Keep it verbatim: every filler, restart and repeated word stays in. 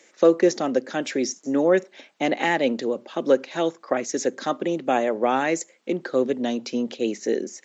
focused on the country's north and adding to a public health crisis accompanied by a rise in COVID nineteen cases.